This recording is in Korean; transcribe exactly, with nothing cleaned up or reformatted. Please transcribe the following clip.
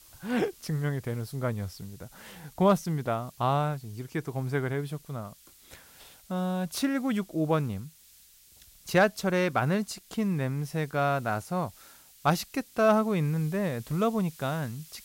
증명이 되는 순간이었습니다. 고맙습니다. 아, 이렇게 또 검색을 해주셨구나. 아, 칠구육오 번님. 지하철에 마늘치킨 냄새가 나서 맛있겠다 하고 있는데 둘러보니까 치킨